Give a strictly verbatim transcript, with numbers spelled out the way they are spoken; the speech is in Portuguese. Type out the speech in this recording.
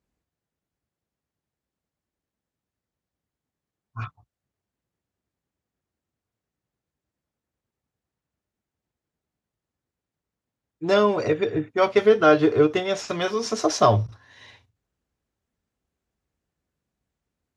Ah, não, é ve- pior que é verdade. Eu tenho essa mesma sensação.